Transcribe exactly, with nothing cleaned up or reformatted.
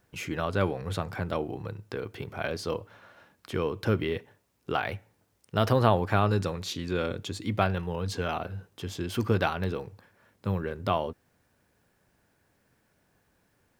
趣，然后在网络上看到我们的品牌的时候，就特别来。那通常我看到那种骑着就是一般的摩托车啊，就是速克达那种那种人到